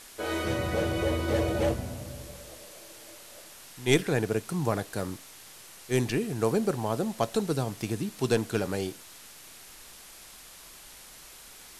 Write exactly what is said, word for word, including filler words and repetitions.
நேயர்கள் அனைவருக்கும் வணக்கம். இன்று நவம்பர் மாதம் பத்தொன்பதாம் தேதி புதன்கிழமை.